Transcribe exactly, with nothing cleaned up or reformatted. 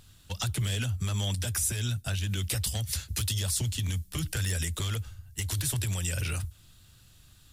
Akmel, maman d'Axel, âgé de quatre ans, petit garçon qui ne peut aller à l'école. Écoutez son témoignage.